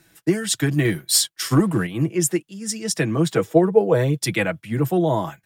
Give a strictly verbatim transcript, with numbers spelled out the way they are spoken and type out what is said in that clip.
There's good news. TruGreen is the easiest and most affordable way to get a beautiful lawn.